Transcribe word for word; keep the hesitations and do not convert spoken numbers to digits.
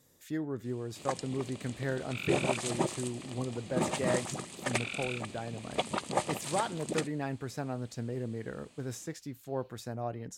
Few reviewers felt the movie compared unfavorably to one of the best gags in Napoleon Dynamite. It's rotten at thirty-nine percent on the Tomato Meter, with a sixty-four percent audience